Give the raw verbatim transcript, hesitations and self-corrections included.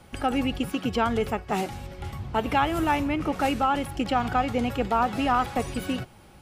कभी भी किसी की जान ले सकता है। अधिकारियों लाइनमैन को कई बार इसकी जानकारी देने के बाद भी आज तक किसी